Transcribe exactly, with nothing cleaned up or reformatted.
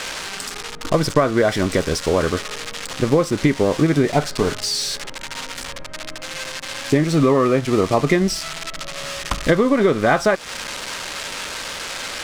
I'll be surprised if we actually don't get this, but whatever. The voice of the people, leave it to the experts. Dangerously lower relationship with the Republicans? If we were going to go to that side...